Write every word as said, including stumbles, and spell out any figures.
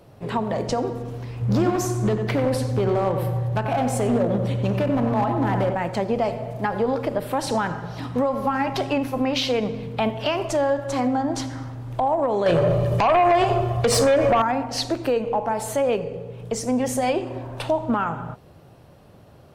thông đại chúng. Use the clues below. Và các em sử dụng những cái manh mối mà đề bài cho dưới đây. Now you look at the first one. Provide information and entertainment orally. Orally is meant by speaking or by saying. It's when you say talk more.